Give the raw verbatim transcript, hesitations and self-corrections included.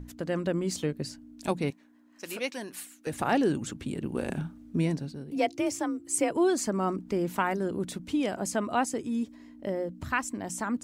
efter dem, der mislykkes. Okay, så det er virkelig en fejlede utopier, du er mere interesseret i? Ja, det som ser ud som om det er fejlede utopier, og som også i øh, pressen er samt